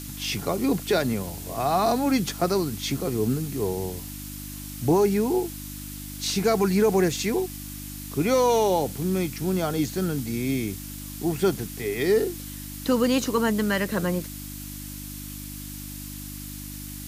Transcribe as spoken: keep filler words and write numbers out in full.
지갑이 없자니요. 아무리 찾아봐도 지갑이 없는겨. 뭐유? 지갑을 잃어버렸시오? 그려, 분명히 주머니 안에 있었는데 없었댔대. 두 분이 주고받는 말을 가만히